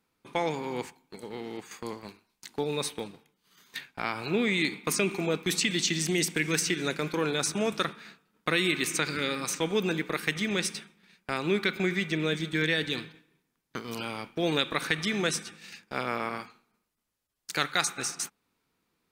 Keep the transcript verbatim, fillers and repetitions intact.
попал в, в колоностому. Ну и пациентку мы отпустили, через месяц пригласили на контрольный осмотр, проверить, свободна ли проходимость. Ну и как мы видим на видеоряде, полная проходимость, каркасность.